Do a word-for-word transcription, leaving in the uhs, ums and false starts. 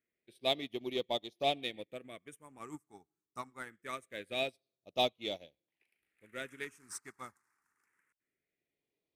इस्लामी जमहूरिया पाकिस्तान ने मोहतरमा बिस्मा मारूफ को तमगा इम्तियाज का एजाज अता किया है। Congratulation skipper.